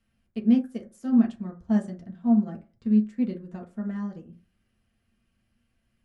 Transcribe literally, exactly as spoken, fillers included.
It makes it so much more pleasant and homelike to be treated without formality.